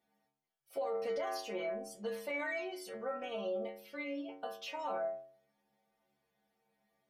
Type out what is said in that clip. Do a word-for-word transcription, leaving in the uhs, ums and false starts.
For pedestrians, the ferries remain free of charge.